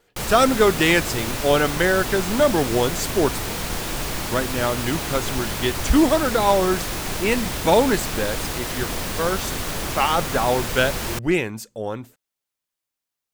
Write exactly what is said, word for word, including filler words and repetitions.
Time to go dancing on America's number one sportsbook. Right now, new customers get two hundred dollars in bonus bets if your first five dollar bet wins on